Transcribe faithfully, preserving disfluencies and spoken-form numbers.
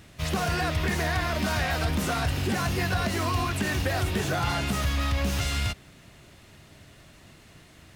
Что лет примерно этот царь, я не даю тебе сбежать.